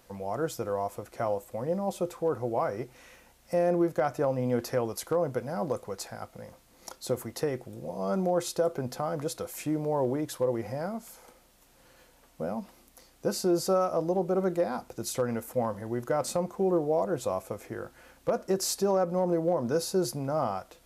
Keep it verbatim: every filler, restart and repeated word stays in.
waters that are off of California and also toward Hawaii. And we've got the El Nino tail that's growing, but now look what's happening. So if we take one more step in time, just a few more weeks, what do we have? Well, this is a, a little bit of a gap that's starting to form here. We've got some cooler waters off of here, but it's still abnormally warm. This is not